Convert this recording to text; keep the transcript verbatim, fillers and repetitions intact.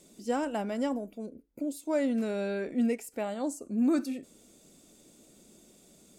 via la manière dont on conçoit une, une expérience modu-